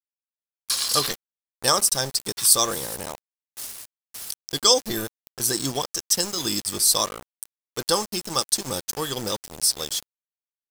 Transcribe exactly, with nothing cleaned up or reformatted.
Okay, now it's time to get the soldering iron out. The goal here is that you want to tin the leads with solder, but don't heat them up too much or you'll melt the insulation.